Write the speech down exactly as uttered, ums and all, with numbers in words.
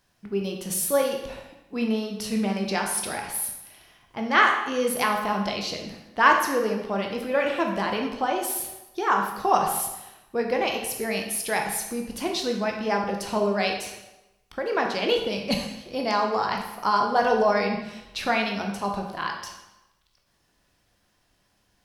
We need to sleep. We need to manage our stress. And that is our foundation. That's really important. If we don't have that in place, yeah, of course, we're going to experience stress. We potentially won't be able to tolerate pretty much anything in our life, uh, let alone training on top of that.